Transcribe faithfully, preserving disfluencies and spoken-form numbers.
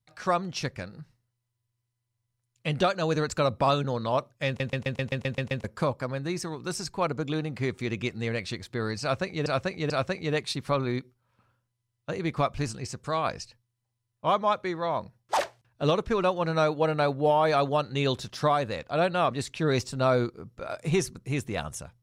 crumb chicken and don't know whether it's got a bone or not, and and, and, and, and, and, and the cook. I mean, these are this is quite a big learning curve for you to get in there and actually experience. I think you'd, I think you'd, I think you'd actually probably, I think you'd be quite pleasantly surprised. I might be wrong. A lot of people don't want to know want to know why I want Neil to try that. I don't know. I'm just curious to know. Here's here's the answer.